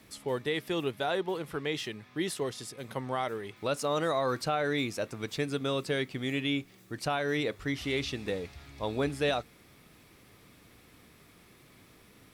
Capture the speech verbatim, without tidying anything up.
For a day filled with valuable information, resources, and camaraderie. Let's honor our retirees at the Vicenza Military Community Retiree Appreciation Day on Wednesday, October